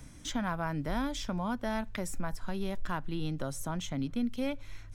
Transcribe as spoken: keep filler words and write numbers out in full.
شنونده، شما در قسمت‌های قبلی این داستان شنیدین که